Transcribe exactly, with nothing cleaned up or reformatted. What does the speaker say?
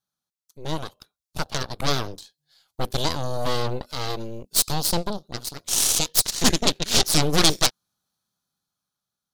Murloc pop out of the ground with the little um, um, skull symbol. I was like, shit. So I'm running back.